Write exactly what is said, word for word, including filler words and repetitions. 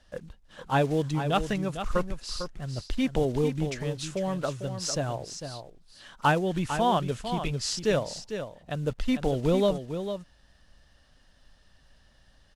I will do I nothing, will do of, nothing purpose, of purpose, and the people, and the will, people be transformed will be transformed of themselves. Of themselves. I will be fond, will be of, fond keeping of keeping still, still, and the people, and the will, people of, will of